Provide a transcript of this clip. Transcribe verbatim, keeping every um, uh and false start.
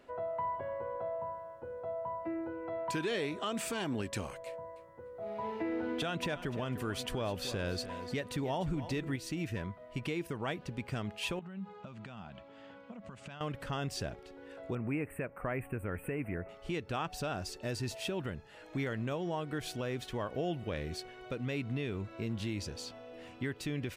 Today on Family Talk. John chapter one verse twelve says, "Yet to all who did receive him, he gave the right to become children of God." What a profound concept. When we accept Christ as our Savior, he adopts us as his children. We are no longer slaves to our old ways, but made new in Jesus. You're tuned to